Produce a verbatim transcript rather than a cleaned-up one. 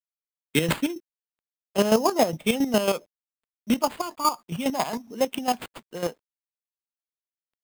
يا أخي، آآ ولكن آه، ببساطة هي نعم، ولكنها تخت آآ